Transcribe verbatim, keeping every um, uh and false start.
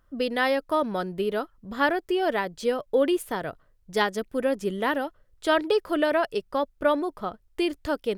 ବିନାୟକ ମନ୍ଦିର ଭାରତୀୟ ରାଜ୍ୟ ଓଡ଼ିଶାର ଯାଜପୁର ଜିଲ୍ଲାର ଚଣ୍ଡିଖୋଲର ଏକ ପ୍ରମୁଖ ତୀର୍ଥକେ